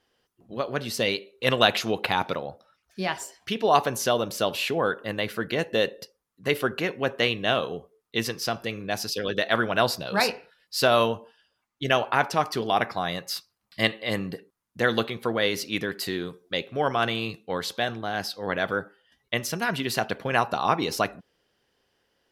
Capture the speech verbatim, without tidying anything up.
what, what do you say? Intellectual capital. Yes. People often sell themselves short, and they forget that they forget what they know isn't something necessarily that everyone else knows. Right. So, you know, I've talked to a lot of clients, and, and they're looking for ways either to make more money or spend less or whatever. And sometimes you just have to point out the obvious, like,